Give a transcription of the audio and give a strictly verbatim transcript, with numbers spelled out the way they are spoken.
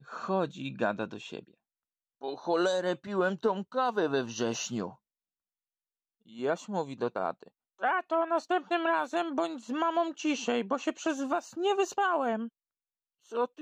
Chodzi i gada do siebie. Po cholerę piłem tą kawę we wrześniu. Jaś mówi do taty. Tato, następnym razem bądź z mamą ciszej, bo się przez was nie wyspałem. Co ty